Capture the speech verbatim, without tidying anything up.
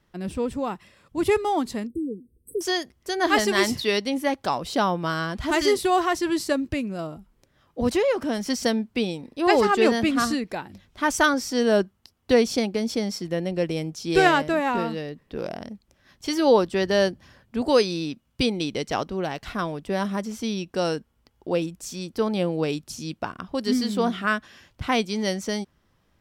的说出来，我觉得某种程度是真的很难决定是在搞笑吗？他是还是说他是不是生病了？我觉得有可能是生病，因为我觉得 他, 他没有病识感，他丧失了对现跟现实的那个连接。对啊对啊对对对。其实我觉得如果以病理的角度来看，我觉得他就是一个危机，中年危机吧，或者是说他、嗯、他已经人生